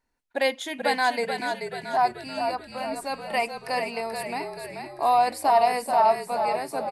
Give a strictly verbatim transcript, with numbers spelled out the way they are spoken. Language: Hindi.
स्प्रेडशीट बना ले रही हूँ ताकि अपन सब ट्रैक कर ले उसमें और सारा हिसाब वगैरह सब